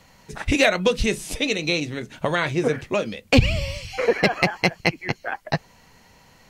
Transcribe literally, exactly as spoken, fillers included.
He got to book his singing engagements around his employment.